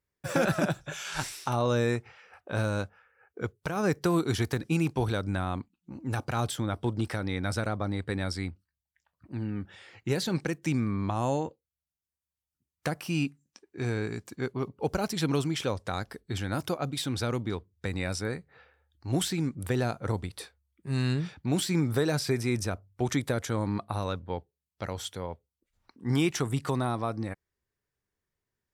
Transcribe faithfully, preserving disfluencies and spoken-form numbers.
Ale uh, práve to, že ten iný pohľad na, na prácu, na podnikanie, na zarábanie peňazí. Um, ja som predtým mal taký... Uh, o práci som rozmýšľal tak, že na to, aby som zarobil peniaze, musím veľa robiť. Mm. Musím veľa sedieť za počítačom alebo prosto niečo vykonávať,